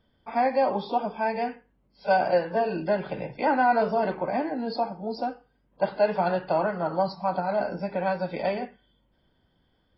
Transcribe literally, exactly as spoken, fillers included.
حاجة والصحف حاجة، فده ده الخلاف. يعني على ظاهر القرآن أن صحف موسى تختلف عن التوراة، أن الله سبحانه وتعالى ذكر هذا في آية